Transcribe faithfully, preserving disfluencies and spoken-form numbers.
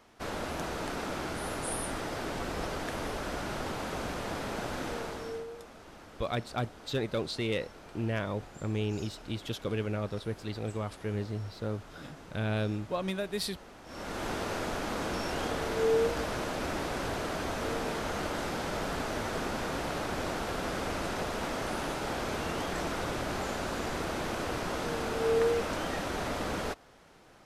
But I, I certainly don't see it now. I mean, he's he's just got rid of Ronaldo, so Italy's not going to go after him, is he? So, um, well, I mean, this is.